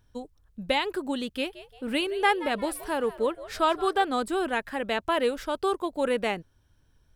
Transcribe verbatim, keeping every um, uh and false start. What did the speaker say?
ব্যাঙ্কগুলিকে ঋণদান ব্যবস্থার ওপর সর্বদা নজর রাখার ব্যাপারেও সতর্ক করে দেন।